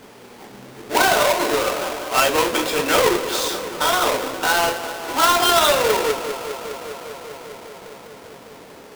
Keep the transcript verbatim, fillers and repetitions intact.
Well, uh, I'm open to notes. Oh, uh, bravo!